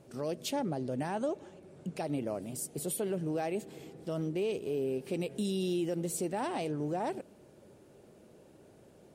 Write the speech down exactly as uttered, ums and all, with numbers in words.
Rocha, Maldonado y Canelones. Esos son los lugares donde, eh, y donde se da el lugar